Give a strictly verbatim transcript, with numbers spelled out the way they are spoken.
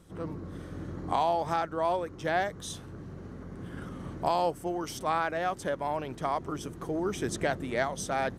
All hydraulic jacks. All four slide outs have awning toppers, of course. It's got the outside